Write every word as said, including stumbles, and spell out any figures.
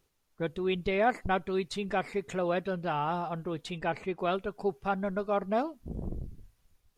Rydw i'n deall nad wyt ti'n gallu clywed yn dda, ond wyt ti'n gallu gweld y cwpan yn y gornel?